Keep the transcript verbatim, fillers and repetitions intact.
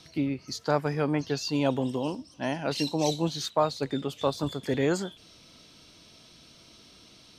que estava realmente assim em abandono, né? Assim como alguns espaços aqui do Hospital Santa Teresa.